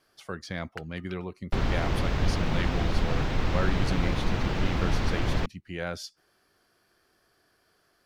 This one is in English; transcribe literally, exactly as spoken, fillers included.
for example. Maybe they're looking for gaps like missing labels, or why are you using H T T P versus H T T P S?